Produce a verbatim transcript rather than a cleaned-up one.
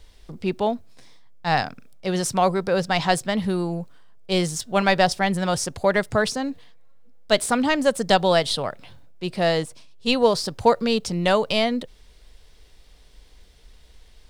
people. Um, it was a small group. It was my husband, who is one of my best friends and the most supportive person. But sometimes that's a double-edged sword, because he will support me to no end.